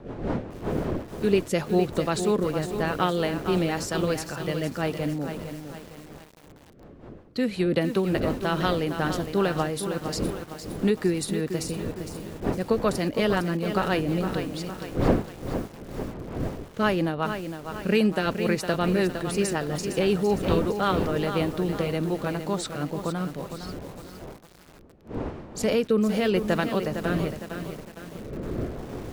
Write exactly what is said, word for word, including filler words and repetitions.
Ylitse huuhtuva suru jättää alleen pimeässä loiskahdellen kaiken muun. Tyhjyyden tunne ottaa hallintaansa tulevaisuutesi, nykyisyytesi ja koko sen elämän, jonka aiemmin tunsit. Painava, rintaa puristava möykky sisälläsi ei huuhtoudu aaltoilevien tunteiden mukana koskaan kokonaan pois. Se ei tunnu hellittävän otettaan hetken.